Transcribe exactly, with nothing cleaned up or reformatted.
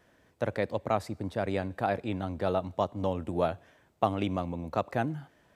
Terkait operasi pencarian K R I Nanggala empat nol dua, Panglima mengungkapkan